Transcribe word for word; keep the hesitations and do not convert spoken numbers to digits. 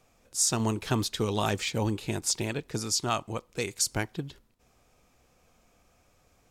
someone comes to a live show and can't stand it because it's not what they expected?